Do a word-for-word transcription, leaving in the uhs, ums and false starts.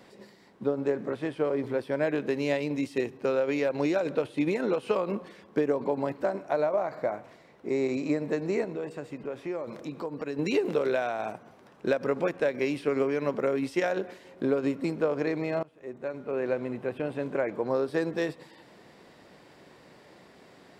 donde el proceso inflacionario tenía índices todavía muy altos, si bien lo son, pero como están a la baja, eh, y entendiendo esa situación y comprendiendo la, la propuesta que hizo el gobierno provincial, los distintos gremios, eh, tanto de la administración central como docentes,